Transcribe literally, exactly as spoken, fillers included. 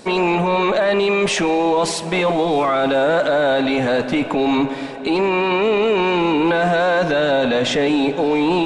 منهم أن امشوا واصبروا على آلهتكم إن هذا لشيء